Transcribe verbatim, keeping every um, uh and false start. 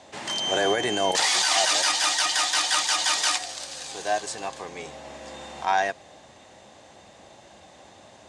But I already know I can have it. So that is enough for me. I